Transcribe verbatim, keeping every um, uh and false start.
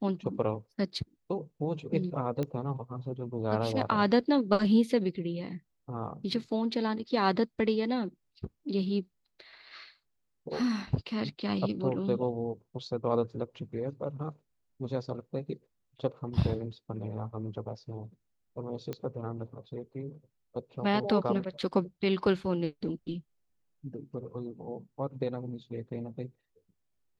चुप हम्म, रहो। सच। तो वो जो एक हम्म, आदत है ना, वहां से जो गुजारा जा अक्षय रहा है। आदत ना वहीं से बिगड़ी है। हाँ। ये जो फोन चलाने की आदत पड़ी है ना, यही। तो हाँ, खैर क्या अब ही तो बोलूं। देखो वो उससे तो आदत लग चुकी है, पर हाँ मुझे ऐसा लगता है कि जब हम पेरेंट्स बने या हम जब ऐसे हों तो हमें इस चीज़ का ध्यान रखना चाहिए कि बच्चों मैं को तो अपने कम। बच्चों को बिल्कुल फोन नहीं दूंगी। बिल्कुल वही वो, और देना भी नहीं चाहिए कहीं ना कहीं।